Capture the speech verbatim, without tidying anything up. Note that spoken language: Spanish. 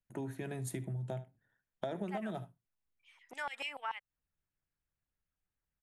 producción en sí como tal. A ver, Claro. cuéntamela. No, yo igual.